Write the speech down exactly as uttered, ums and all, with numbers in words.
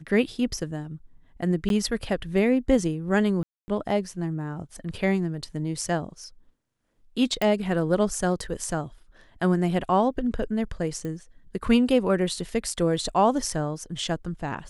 great heaps of them, and the bees were kept very busy running with little eggs in their mouths and carrying them into the new cells. Each egg had a little cell to itself, and when they had all been put in their places, the queen gave orders to fix doors to all the cells and shut them fast.